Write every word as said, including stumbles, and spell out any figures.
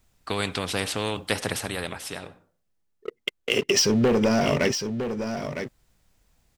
Co- Entonces eso te estresaría demasiado. E- Eso es verdad, ahora, eso es verdad, ahora